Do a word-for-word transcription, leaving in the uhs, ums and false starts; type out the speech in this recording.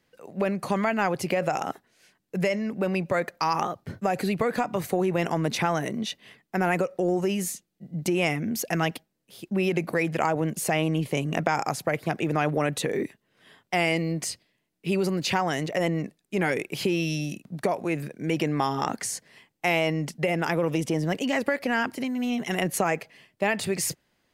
when Conrad and I were together, then when we broke up, like, because we broke up before he went on the challenge, and then I got all these D Ms, and like he, we had agreed that I wouldn't say anything about us breaking up even though I wanted to. And he was on the challenge, and then, you know, he got with Megan Marks, and then I got all these D Ms like, you guys broken up, and it's like, they had to explain